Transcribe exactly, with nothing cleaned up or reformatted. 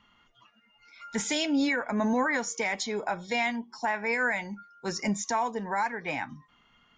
The same year a memorial statue of Van Klaveren was installed in Rotterdam.